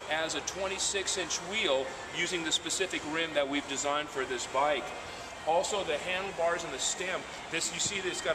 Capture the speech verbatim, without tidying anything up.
as a twenty-six inch wheel using the specific rim that we've designed for this bike. Also the handlebars and the stem, this you see this got